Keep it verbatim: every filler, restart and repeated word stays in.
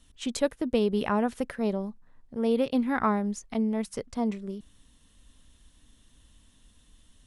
She took the baby out of the cradle, laid it in her arms, and nursed it tenderly.